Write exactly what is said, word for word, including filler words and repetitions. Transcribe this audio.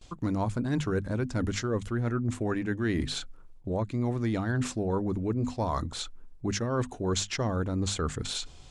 Workmen often enter it at a temperature of three hundred forty degrees, walking over the iron floor with wooden clogs, which are of course charred on the surface.